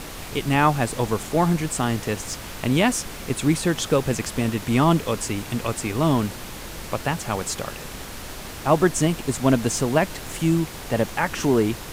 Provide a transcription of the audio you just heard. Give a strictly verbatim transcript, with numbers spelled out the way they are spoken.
It now has over four hundred scientists, and yes, its research scope has expanded beyond Otzi and Otzi alone, but that's how it started. Albert Zink is one of the select few that have actually